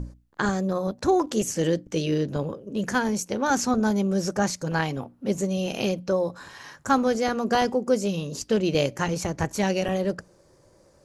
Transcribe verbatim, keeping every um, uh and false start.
あの、登記するっていうのに関してはそんなに難しくないの。別に、えっと、カンボジアも外国人一人で会社立ち上げられる